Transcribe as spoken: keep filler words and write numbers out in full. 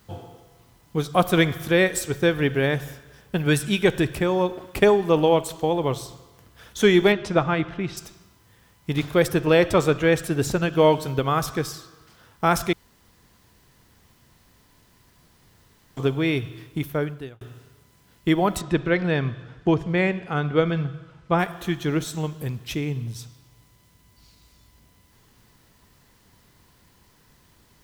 was uttering threats with every breath and was eager to kill, kill the Lord's followers. So he went to the high priest. He requested letters addressed to the synagogues in Damascus, asking the way he found there. He wanted to bring them, both men and women, back to Jerusalem in chains.